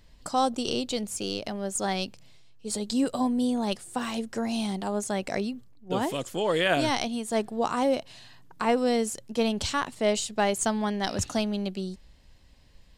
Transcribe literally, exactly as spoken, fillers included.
called the agency and was like, he's like, you owe me like five grand. I was like, are you what? The fuck for? Yeah. Yeah. And he's like, well, I, I was getting catfished by someone that was claiming to be